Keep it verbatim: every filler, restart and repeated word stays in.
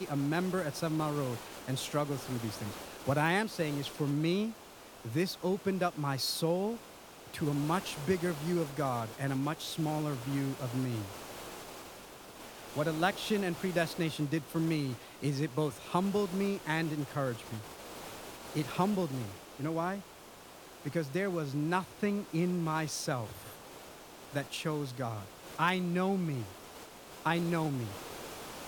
a member at Seven Mile Road and struggle through these things. What I am saying is, for me, this opened up my soul to a much bigger view of God and a much smaller view of me. What election and predestination did for me is it both humbled me and encouraged me. It humbled me. You know why? Because there was nothing in myself that chose God. I know me. I know me.